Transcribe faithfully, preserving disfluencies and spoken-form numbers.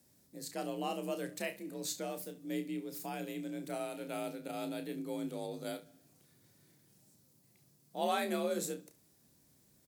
It's got a lot of other technical stuff that maybe with Philemon and da da da da da, and I didn't go into all of that. All I know is that